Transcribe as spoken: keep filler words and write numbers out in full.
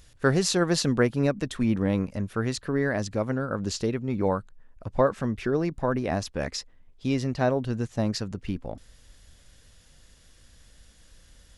For his service in breaking up the Tweed Ring and for his career as governor of the state of New York, apart from purely party aspects, he is entitled to the thanks of the people.